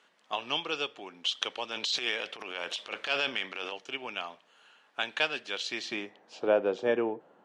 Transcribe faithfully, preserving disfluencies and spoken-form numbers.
El nombre de punts que poden ser atorgats per cada membre del tribunal en cada exercici serà de zero